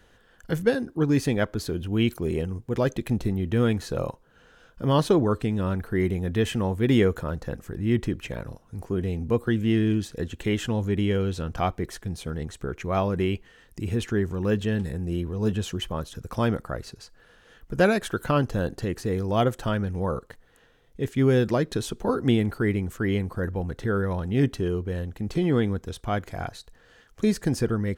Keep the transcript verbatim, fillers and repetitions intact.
I've been releasing episodes weekly and would like to continue doing so. I'm also working on creating additional video content for the YouTube channel, including book reviews, educational videos on topics concerning spirituality, the history of religion, and the religious response to the climate crisis. But that extra content takes a lot of time and work. If you would like to support me in creating free and credible material on YouTube and continuing with this podcast, please consider making